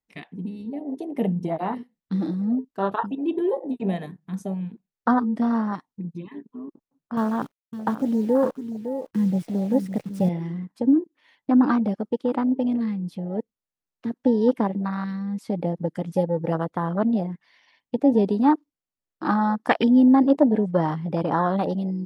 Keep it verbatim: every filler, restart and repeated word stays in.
Kak, jadi ya mungkin kerja. Mhm. Kalau Kak Vindi dulu gimana? Langsung Oh, enggak. kerja atau Kalau aku dulu habis lulus kerja, cuman memang ada kepikiran pengen lanjut, tapi karena sudah bekerja beberapa tahun ya, itu jadinya, eee, keinginan itu berubah. Dari awalnya ingin